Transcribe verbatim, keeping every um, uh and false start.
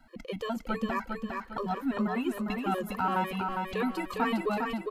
It, it does bring back, bring back a lot of memories because I don't do client work